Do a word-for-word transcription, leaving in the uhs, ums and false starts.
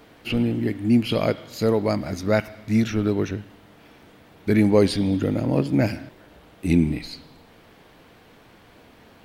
سونیم یک نیم ساعت سه رو هم از وقت دیر شده باشه بریم وایسیم اونجا نماز، نه این نیست.